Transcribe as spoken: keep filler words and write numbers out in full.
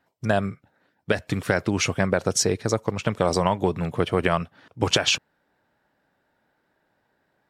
nem vettünk fel túl sok embert a céghez, akkor most nem kell azon aggódnunk, hogy hogyan bocsássuk